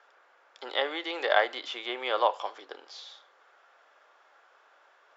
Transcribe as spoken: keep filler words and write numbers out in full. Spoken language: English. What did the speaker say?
in everything that I did she gave me a lot of confidence